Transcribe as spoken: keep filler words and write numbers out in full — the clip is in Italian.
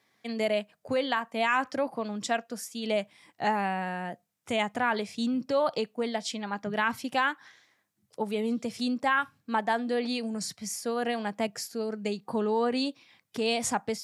rendere quella a teatro con un certo stile eh, teatrale finto e quella cinematografica ovviamente finta, ma dandogli uno spessore, una texture dei colori che sapesse